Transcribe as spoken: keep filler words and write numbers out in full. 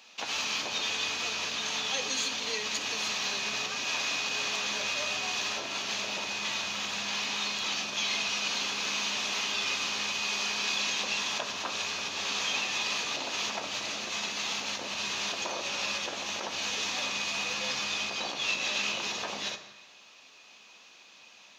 Ay özür dilerim, çok özür dilerim.